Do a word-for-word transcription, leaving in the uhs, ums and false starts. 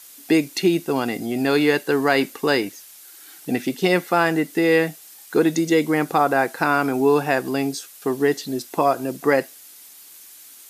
big teeth on it, and you know you're at the right place. And if you can't find it there, go to D J Grandpa dot com and we'll have links for Rich and his partner Brett